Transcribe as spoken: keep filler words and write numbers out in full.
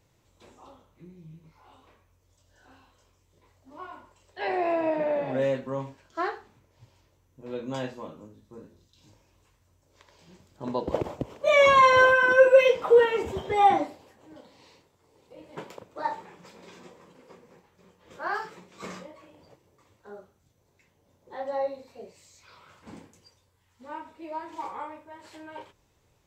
Red, bro. Huh? It look nice one. Let's put it. Humble. Merry Christmas. What? Huh? Oh. I got you this. Mom, can you watch my army fest tonight?